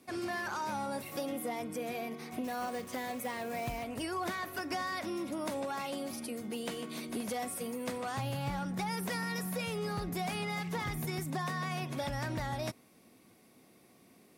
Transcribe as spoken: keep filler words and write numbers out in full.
Remember all the things I did and all the times I ran. You have forgotten who I used to be. You just see who I am. There's not a single day that passes by that I'm not in.